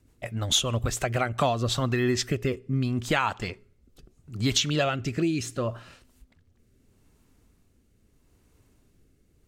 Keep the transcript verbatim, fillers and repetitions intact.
eh, non sono questa gran cosa, sono delle discrete minchiate. diecimila avanti Cristo,